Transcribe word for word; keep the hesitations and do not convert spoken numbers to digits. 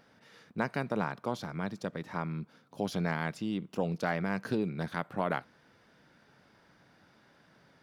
นักการตลาดก็สามารถที่จะไปทำโฆษณาที่ตรงใจมากขึ้นนะครับ product